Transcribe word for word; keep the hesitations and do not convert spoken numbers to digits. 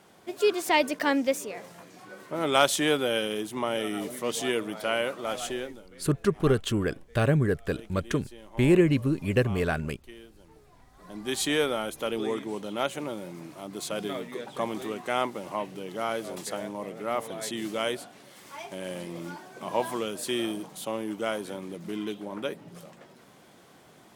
Why did you decide to come this year? Well, last year the, is my first year retired last year. சுற்றுப்புறச் சூழல், தரமிழத்தல் மற்றும் பேரழிவு இடர் மேலாண்மை. And this year I started working with the national and I decided to come into a camp and help the guys and sign autograph and see you guys and hopefully see some of you guys in the big league one day.